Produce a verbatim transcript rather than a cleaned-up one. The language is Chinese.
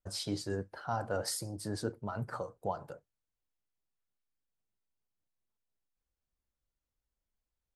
其实他的薪资是蛮可观的。